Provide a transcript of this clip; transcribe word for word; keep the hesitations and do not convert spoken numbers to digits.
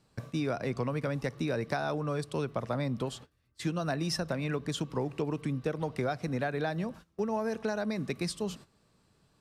activa, económicamente activa de cada uno de estos departamentos, si uno analiza también lo que es su Producto Bruto Interno que va a generar el año, uno va a ver claramente que estos